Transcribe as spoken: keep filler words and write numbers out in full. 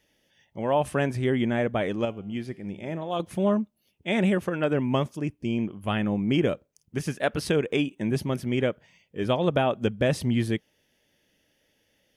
And we're all friends here, united by a love of music in the analog form, and here for another monthly themed vinyl meetup. This is episode eight, and this month's meetup is all about the best music